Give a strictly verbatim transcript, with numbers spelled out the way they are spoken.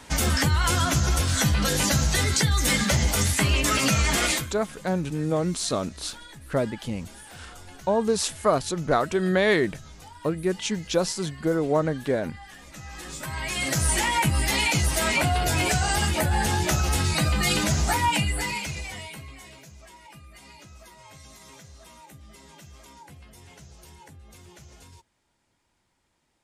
Stuff and nonsense, cried the king. All this fuss about a maid. I'll get you just as good a one again.